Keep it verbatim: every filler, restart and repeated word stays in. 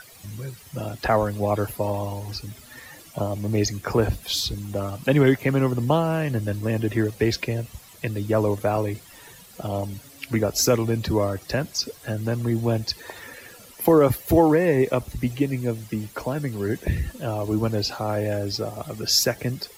with uh, towering waterfalls and um, amazing cliffs. And uh, anyway, we came in over the mine and then landed here at base camp in the Yellow Valley. Um, we got settled into our tents, and then we went for a foray up the beginning of the climbing route. Uh, we went as high as uh, the second